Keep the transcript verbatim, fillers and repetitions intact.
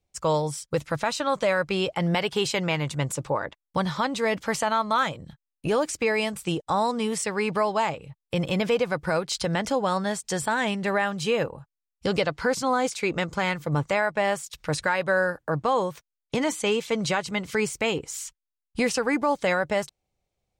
goals with professional therapy and medication management support. one hundred percent online. You'll experience the all-new Cerebral Way, an innovative approach to mental wellness designed around you. You'll get a personalized treatment plan from a therapist, prescriber, or both in a safe and judgment-free space. Your Cerebral therapist